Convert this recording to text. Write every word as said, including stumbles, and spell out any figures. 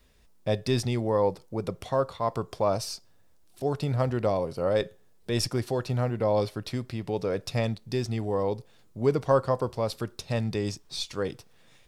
at Disney World with the Park Hopper Plus, fourteen hundred dollars, all right? Basically fourteen hundred dollars for two people to attend Disney World with a Park Hopper Plus for ten days straight.